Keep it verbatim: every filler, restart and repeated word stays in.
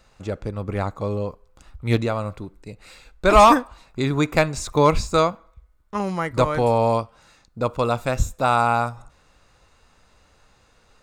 Già appena ubriaco mi odiavano tutti. Però il weekend scorso, oh my God. dopo dopo la festa